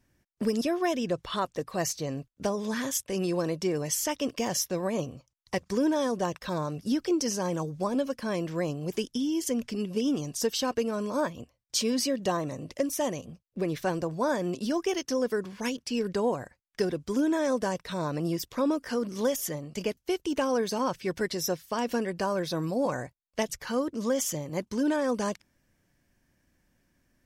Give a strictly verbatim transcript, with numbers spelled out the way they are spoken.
When you're ready to pop the question, the last thing you want to do is second-guess the ring. At Blue Nile dot com, you can design a one-of-a-kind ring with the ease and convenience of shopping online. Choose your diamond and setting. When you find the one, you'll get it delivered right to your door. Go to Blue Nile dot com and use promo code LISTEN to get fifty dollars off your purchase of five hundred dollars or more. That's code LISTEN at Blue Nile dot com.